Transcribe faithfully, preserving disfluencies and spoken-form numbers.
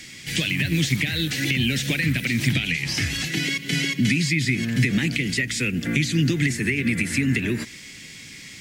Actualidad musical en los cuarenta principales. This Is It, de Michael Jackson, es un doble C D en edición de lujo.